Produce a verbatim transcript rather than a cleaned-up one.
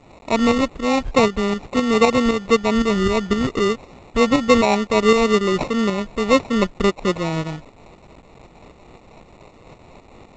अब मैं ये प्रूव कर दूँ इसकी मिरर इमेज जो बन रही है बी ए वो भी बिलोंग कर रही है रिलेशन में, तो वो सिमेट्रिक हो जाएगा।